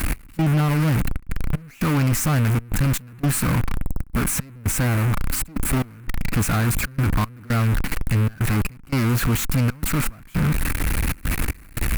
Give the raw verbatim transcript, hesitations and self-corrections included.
He's not awake. Don't show any sign of intention to do so, but saving the saddle, stooped forward, his eyes turned upon the ground in that vacant gaze which denotes reflection.